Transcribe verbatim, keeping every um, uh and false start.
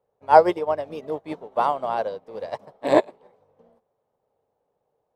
I really want to meet new people, but I don't know how to do that.